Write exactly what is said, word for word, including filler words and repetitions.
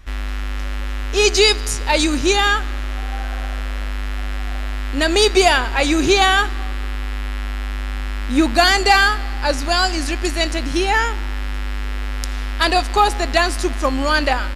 Egypt, are you here? Namibia, are you here? Uganda as well is represented here. And of course the dance troupe from Rwanda.